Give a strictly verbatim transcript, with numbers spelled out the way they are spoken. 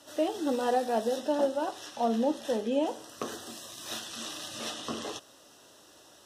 पे हमारा गाजर का हलवा ऑलमोस्ट रेडी है।